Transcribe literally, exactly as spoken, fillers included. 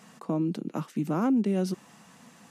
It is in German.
kommt und ach, wie war denn der so?